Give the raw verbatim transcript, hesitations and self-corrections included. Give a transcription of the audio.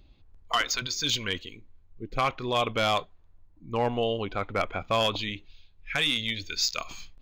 Alright, so decision making. We talked a lot about normal, we talked about pathology. How do you use this stuff?